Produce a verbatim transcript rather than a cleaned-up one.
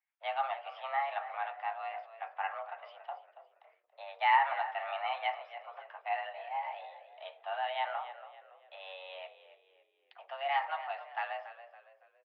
Llego a mi oficina y lo primero que hago es prepararme un cafecito. Y ya me lo terminé, ya es mi segundo café del día y, y todavía no. Y, y tú dirás, no, pues tal vez